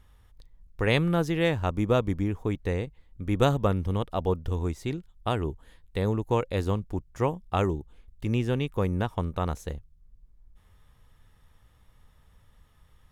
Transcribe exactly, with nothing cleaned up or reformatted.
প্ৰেম নাজিৰে হাবিবা বীবীৰ সৈতে বিবাহ বান্ধোনত আবদ্ধ হৈছিল আৰু তেওঁলোকৰ এজন পুত্ৰ আৰু তিনিজনী কন্যা সন্তান আছে।